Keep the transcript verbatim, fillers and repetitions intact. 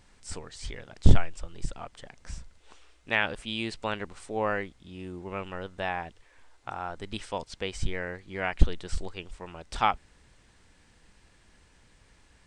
source here that shines on these objects. Now, if you used Blender before, you remember that uh, the default space here, you're actually just looking from a top